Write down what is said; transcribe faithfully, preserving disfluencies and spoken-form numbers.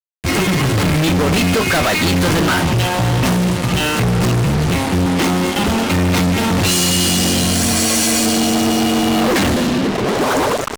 Mi bonito caballito de mar.